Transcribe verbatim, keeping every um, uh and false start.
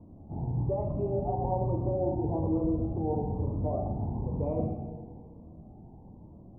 Back here up all the way forward, we have another storage compartment, okay?